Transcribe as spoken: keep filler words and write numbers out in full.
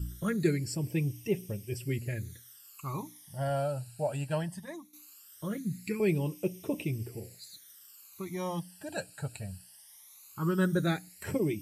I'm doing something different this weekend. Oh? Uh, what are you going to do? I'm going on a cooking course. But you're good at cooking. I remember that curry